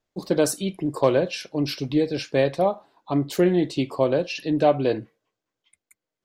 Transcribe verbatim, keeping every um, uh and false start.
Er besuchte das Eton College und studierte später am Trinity College in Dublin.